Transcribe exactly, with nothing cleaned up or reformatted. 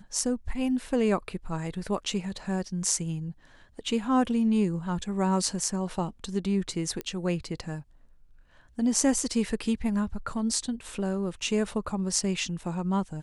so painfully occupied with what she had heard and seen that she hardly knew how to rouse herself up to the duties which awaited her. The necessity for keeping up a constant flow of cheerful conversation for her mother